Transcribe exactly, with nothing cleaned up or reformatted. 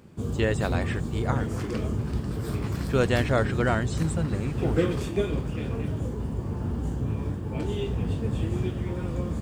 接下来是第二个，这件事儿是个让人心酸的一故事。